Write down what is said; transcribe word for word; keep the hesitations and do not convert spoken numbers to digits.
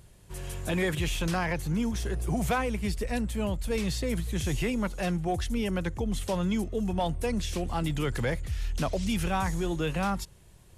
En nu eventjes naar het nieuws. Het, hoe veilig is de N tweehonderdtweeënzeventig tussen Gemert en Boxmeer met de komst van een nieuw onbemand tankstation aan die drukke weg? Nou, op die vraag wil de raad